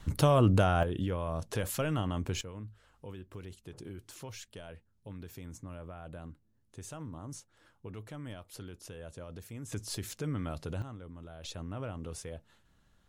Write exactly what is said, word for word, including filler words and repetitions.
Tal där jag träffar en annan person och vi på riktigt utforskar om det finns några värden tillsammans. Och då kan man ju absolut säga att ja, det finns ett syfte med mötet. Det handlar om att lära känna varandra och se